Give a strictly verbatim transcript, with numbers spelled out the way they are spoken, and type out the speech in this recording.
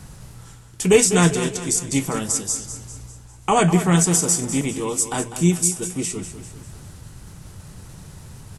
Today's subject is differences. Our differences as individuals are gifts that we should